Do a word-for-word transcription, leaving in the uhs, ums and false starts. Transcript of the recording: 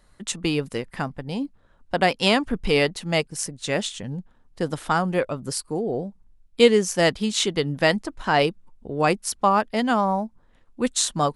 to be of their company, but I am prepared to make a suggestion to the founder of the school. It is that he should invent a pipe, white spot and all, which smokes